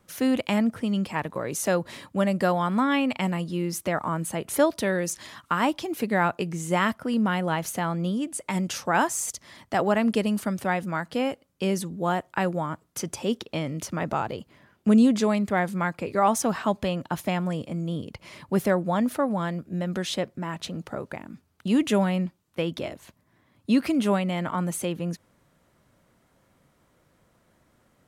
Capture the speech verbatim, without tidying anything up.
food and cleaning categories. So when I go online and I use their on-site filters, I can figure out exactly my lifestyle needs and trust that what I'm getting from Thrive Market is what I want to take into my body. When you join Thrive Market, you're also helping a family in need with their one-for-one membership matching program. You join, they give. You can join in on the savings.